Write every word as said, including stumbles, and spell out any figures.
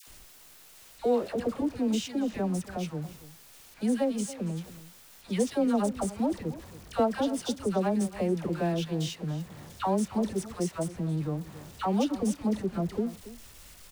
О, это крупный мужчина, прямо скажу. Независимый. Если он на вас посмотрит, то окажется, что за вами стоит другая женщина, а он смотрит сквозь вас на нее. А может, он смотрит на ту,